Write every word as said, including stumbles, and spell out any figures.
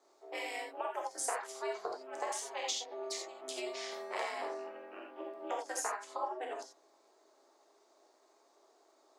ما نقطه ضعف‌های خودمون رو دست بهش میتونیم که نقطه ضعف‌ها به نقطه